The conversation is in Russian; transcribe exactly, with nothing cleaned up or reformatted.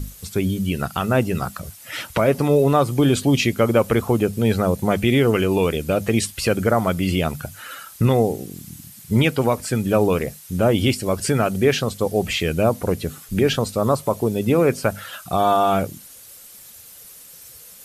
едино, она одинаковая. Поэтому у нас были случаи, когда приходят, ну не знаю, вот мы оперировали лори, да, триста пятьдесят грамм обезьянка. Ну, нету вакцин для лори, да, есть вакцина от бешенства общая, да, против бешенства, она спокойно делается. А